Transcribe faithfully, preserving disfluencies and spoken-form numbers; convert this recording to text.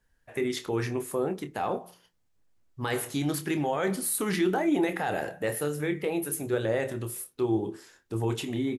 característica hoje no funk e tal, mas que nos primórdios surgiu daí, né, cara? Dessas vertentes, assim, do eletro, do, do, do Volt